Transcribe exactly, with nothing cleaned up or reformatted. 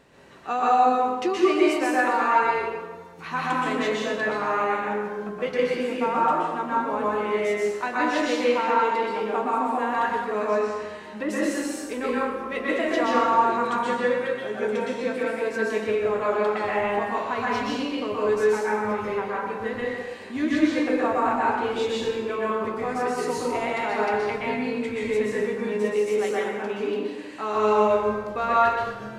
Uh, two things that I have to mention that I am a bit iffy about. Number one is, I wish they had it in a long format, because this is, you know, with a job, you have to do it, you have to dip your fingers and take it out, and for hygiene purpose, I'm very happy with it. Usually with the cover application, you know, because it's so airtight, every nutrient is ingredients is like clean. Um, but